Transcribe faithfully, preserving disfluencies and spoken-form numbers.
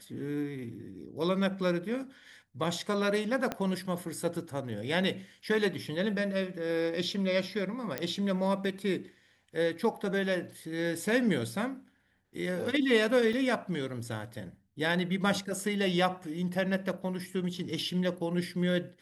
e, olanakları diyor, başkalarıyla da konuşma fırsatı tanıyor. Yani şöyle düşünelim, ben ev, e, eşimle yaşıyorum ama eşimle muhabbeti e, çok da böyle e, sevmiyorsam e, Evet. öyle ya da öyle yapmıyorum zaten. Yani bir başkasıyla yap, internette konuştuğum için eşimle konuşmuyor